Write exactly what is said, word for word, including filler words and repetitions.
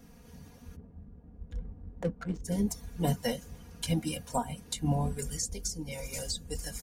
The present method can be applied to more realistic scenarios with the